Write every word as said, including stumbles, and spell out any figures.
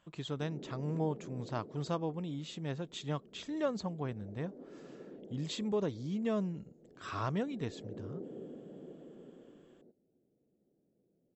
기소된 장모 중사 군사법원이 이 심에서 징역 칠 년 선고했는데요. 일 심보다 이 년 감형이 됐습니다.